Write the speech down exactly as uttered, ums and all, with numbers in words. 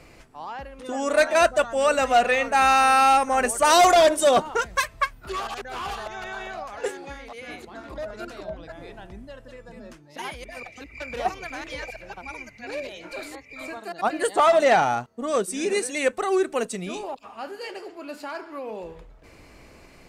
துறக்காத்த போல வரேன்டா மோனே சாவுடா அன்சோ நான் இந்த இடத்துலயே தான் இருந்தேன் அஞ்சு சாவலையா ப்ரோ சீரியஸ்லி எப்பற உயிர் பழச்சு நீ அதுதான் எனக்கு புரியல ஷார் ப்ரோ